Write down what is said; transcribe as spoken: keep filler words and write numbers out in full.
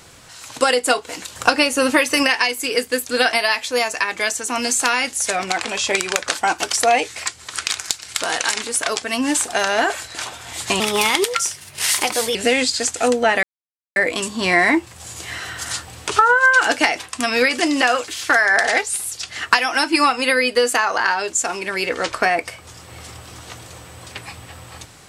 but it's open. Okay, so the first thing that I see is this little, it actually has addresses on this side, so I'm not going to show you what the front looks like. But I'm just opening this up, and I believe there's just a letter in here. Ah, okay, let me read the note first. I don't know if you want me to read this out loud, so I'm going to read it real quick.